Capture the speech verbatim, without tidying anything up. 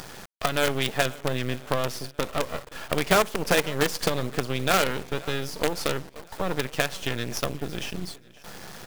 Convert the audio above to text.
I know we have plenty of mid-prices, but are, are we comfortable taking risks on them? Because we know that there's also quite a bit of cash gen in some positions.